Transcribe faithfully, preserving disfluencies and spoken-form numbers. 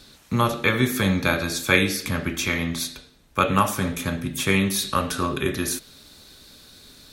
Not everything that is faced can be changed, but nothing can be changed until it is